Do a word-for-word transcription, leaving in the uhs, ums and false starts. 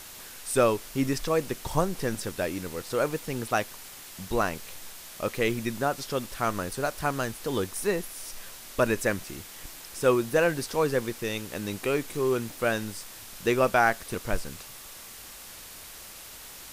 So he destroyed the contents of that universe. So everything is like blank. Okay, he did not destroy the timeline. So that timeline still exists, but it's empty. So Zeta destroys everything, and then Goku and friends, they go back to the present.